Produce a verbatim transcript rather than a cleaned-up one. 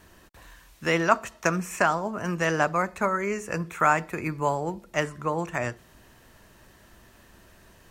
They locked themselves in their laboratories and tried to evolve as Goldheads.